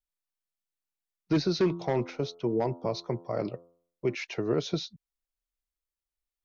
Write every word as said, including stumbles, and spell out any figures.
This is in contrast to one-pass compiler, which traverses